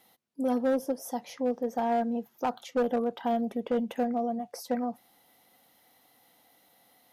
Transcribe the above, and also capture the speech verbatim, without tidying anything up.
Levels of sexual desire may fluctuate over time due to internal and external factors.